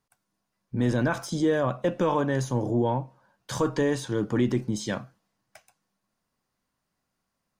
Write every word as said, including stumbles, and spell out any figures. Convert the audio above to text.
Mais un artilleur éperonnait son rouan, trottait sur le polytechnicien.